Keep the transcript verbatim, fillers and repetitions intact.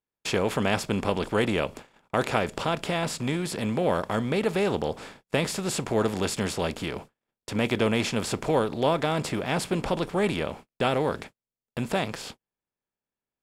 Show from Aspen Public Radio. Archive podcasts, news, and more are made available thanks to the support of listeners like you. To make a donation of support, log on to aspen public radio dot org. And thanks.